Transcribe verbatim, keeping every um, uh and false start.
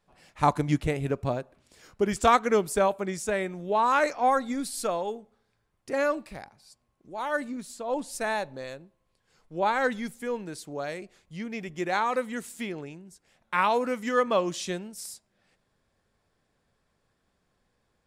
How come you can't hit a putt? But he's talking to himself and he's saying, why are you so downcast? Why are you so sad, man? Why are you feeling this way? You need to get out of your feelings, out of your emotions.